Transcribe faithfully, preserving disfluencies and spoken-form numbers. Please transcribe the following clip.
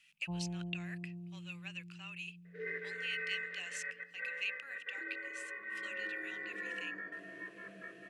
It was not dark, although rather cloudy. Only a dim dusk, like a vapor of darkness, floated around everything.